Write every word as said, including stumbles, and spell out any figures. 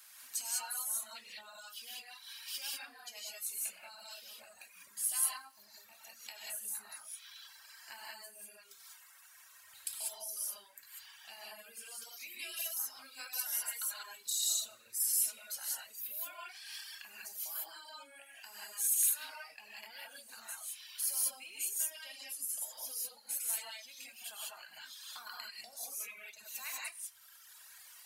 Charles Human Genesis about himself as his mouth. And also uh, there is a lot of videos on your website. I showed your website before, and follower, and Skype, and everything else. So these messages also looks like you can travel now. And also very great effect.